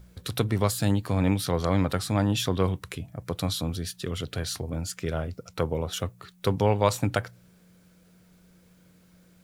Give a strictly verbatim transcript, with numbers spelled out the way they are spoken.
Toto by vlastne nikoho nemuselo zaujímať, tak som ani išiel do hĺbky. A potom som zistil, že to je slovenský raj. A to bolo šok. To bol vlastne tak